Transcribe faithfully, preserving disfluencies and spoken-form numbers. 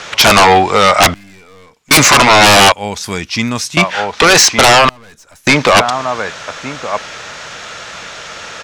občanov, aby informovala o svojej činnosti. To je správna vec. A s týmto